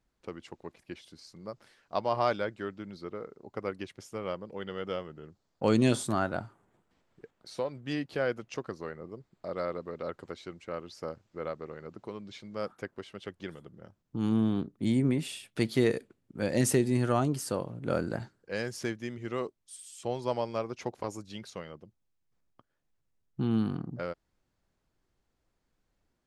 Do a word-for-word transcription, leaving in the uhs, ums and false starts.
Tabii çok vakit geçti üstünden. Ama hala gördüğünüz üzere o kadar geçmesine rağmen oynamaya devam ediyorum. Oynuyorsun hala. Son bir iki aydır çok az oynadım. Ara ara böyle arkadaşlarım çağırırsa beraber oynadık. Onun dışında tek başıma çok girmedim ya. Hmm, iyiymiş. Peki e, en sevdiğin hero hangisi o LoL'de? En sevdiğim hero son zamanlarda çok fazla Jinx oynadım. Hmm. Evet.